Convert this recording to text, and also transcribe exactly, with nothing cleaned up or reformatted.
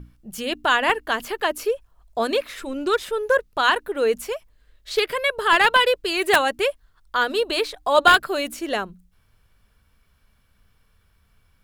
যে পাড়ার কাছাকাছি অনেক সুন্দর সুন্দর পার্ক রয়েছে সেখানে ভাড়া বাড়ি পেয়ে যাওয়াতে আমি বেশ অবাক হয়েছিলাম।